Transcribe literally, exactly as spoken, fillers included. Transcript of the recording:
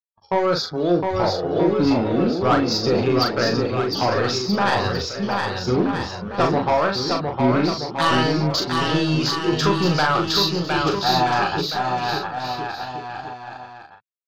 Horace Walpole writes to his friend Horace Mann. Double Horace, double Horace, and he's talking about talking about.